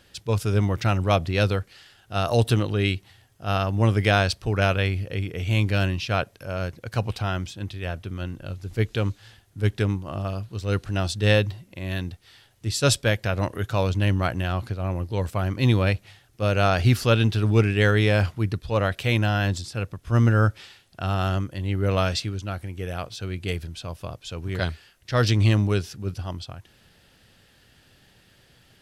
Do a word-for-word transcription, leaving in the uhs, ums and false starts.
Both of them were trying to rob the other. Uh, ultimately, uh, one of the guys pulled out a, a, a handgun and shot uh, a couple times into the abdomen of the victim. Victim uh, was later pronounced dead, and the suspect, I don't recall his name right now because I don't want to glorify him anyway, but uh, he fled into the wooded area. We deployed our canines and set up a perimeter, um, and he realized he was not going to get out, so he gave himself up. So we okay. are charging him with, with the homicide.